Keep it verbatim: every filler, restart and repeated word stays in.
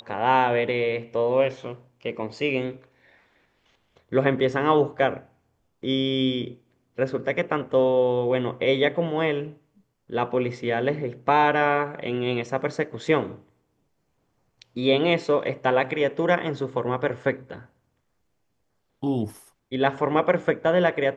cadáveres, todo eso que consiguen, los empiezan a buscar. Y resulta que tanto, bueno, ella como él, la policía les dispara en, en esa persecución. Y en eso está la criatura en su forma perfecta. Uf, Y la forma perfecta de la criatura